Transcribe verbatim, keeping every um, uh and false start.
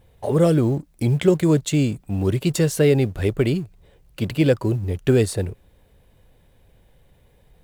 పావురాలు ఇంట్లోకి వచ్చి మురికి చేస్తాయని భయపడి కిటికీలకు నెట్ వేసాను.